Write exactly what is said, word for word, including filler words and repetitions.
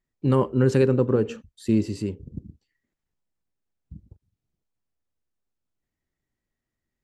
No, no le saqué tanto provecho. Sí, sí, sí.